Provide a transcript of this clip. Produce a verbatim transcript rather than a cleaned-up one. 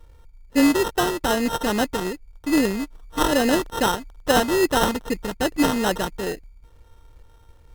हिंदुस्तान टाइम्सच्या मते क्वीन हा रणौतचा turning card चित्रपट मानला जातो.